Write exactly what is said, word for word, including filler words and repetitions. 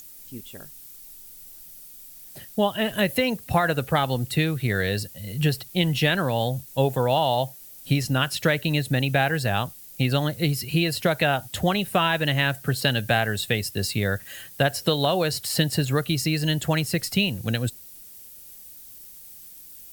future. Well, I think part of the problem, too, here is just in general, overall, he's not striking as many batters out. He's only he's, he has struck out twenty-five point five percent of batters faced this year. That's the lowest since his rookie season in twenty sixteen, when it was